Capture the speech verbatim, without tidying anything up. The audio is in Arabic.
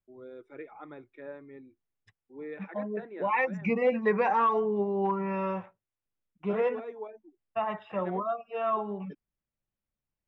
وفريق عمل كامل وحاجات تانية، وعايز فاهم؟ جريل بقى وجريل ايوه ايوه ايوه. بتاعت احنا ممكن شوايه و...